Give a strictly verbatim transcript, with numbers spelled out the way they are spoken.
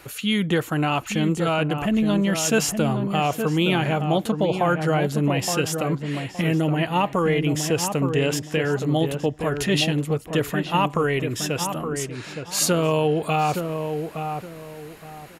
a few different options different uh, depending options, on your uh, system. On your uh, system. For me, I have multiple uh, hard drives in my system, in my system, and on my operating on my system operating disk, there's system multiple disk, partitions there's multiple with different partitions operating, with different systems. operating systems. So, uh, so uh,